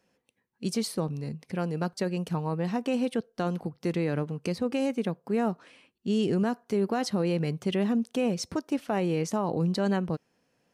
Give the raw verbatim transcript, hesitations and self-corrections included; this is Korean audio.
잊을 수 없는 그런 음악적인 경험을 하게 해줬던 곡들을 여러분께 소개해드렸고요. 이 음악들과 저희의 멘트를 함께 스포티파이에서 온전한 버...